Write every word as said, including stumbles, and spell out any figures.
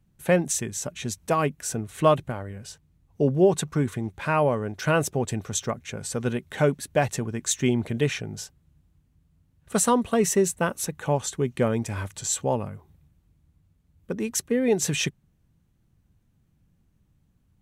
fences such as dikes and flood barriers, or waterproofing power and transport infrastructure so that it copes better with extreme conditions. For some places, that's a cost we're going to have to swallow. But the experience of Chicago